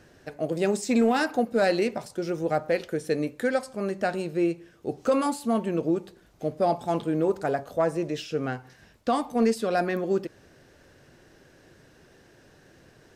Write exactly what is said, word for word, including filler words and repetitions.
On revient aussi loin qu'on peut aller, parce que je vous rappelle que ce n'est que lorsqu'on est arrivé au commencement d'une route qu'on peut en prendre une autre à la croisée des chemins. Tant qu'on est sur la même route